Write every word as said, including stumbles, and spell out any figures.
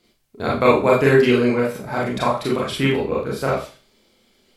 about what they're dealing with, having talked to a bunch of people about this stuff.